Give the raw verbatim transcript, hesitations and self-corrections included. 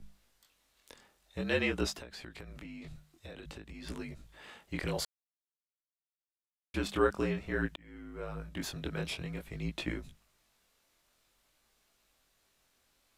And any of this text here can be edited easily. You can also just directly in here do, uh, do some dimensioning if you need to.